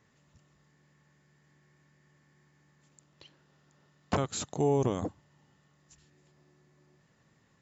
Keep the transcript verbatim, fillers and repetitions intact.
так скоро